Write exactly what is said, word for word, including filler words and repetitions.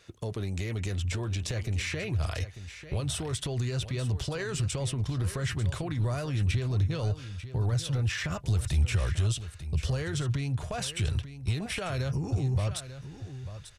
opening game against Georgia Tech in Shanghai. One source told E S P N the players, which also included freshman Cody Riley and Jalen Hill, were arrested on shoplifting charges. The players are being questioned in China about